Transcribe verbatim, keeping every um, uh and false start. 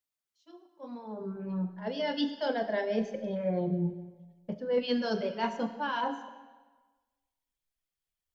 Yo como mm, había visto la otra vez, em, estuve viendo The Last of Us,